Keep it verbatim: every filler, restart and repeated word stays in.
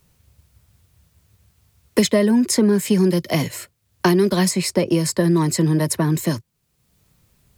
Bestellung Zimmer vierhundertelf, einunddreißigster erster neunzehnhundertzweiundvierzig.